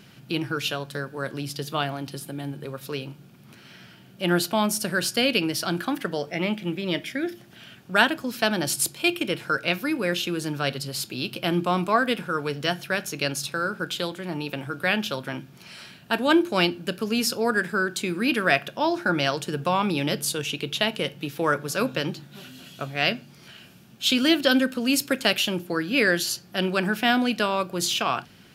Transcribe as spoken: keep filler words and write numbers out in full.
in her shelter were at least as violent as the men that they were fleeing. In response to her stating this uncomfortable and inconvenient truth, radical feminists picketed her everywhere she was invited to speak and bombarded her with death threats against her, her children, and even her grandchildren. At one point, the police ordered her to redirect all her mail to the bomb unit so she could check it before it was opened. Okay? She lived under police protection for years, and when her family dog was shot,